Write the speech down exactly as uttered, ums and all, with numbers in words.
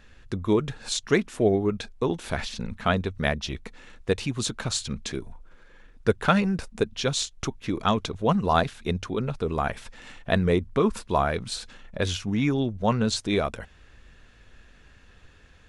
the good, straightforward, old-fashioned kind of magic that he was accustomed to, the kind that just took you out of one life into another life and made both lives as real one as the other.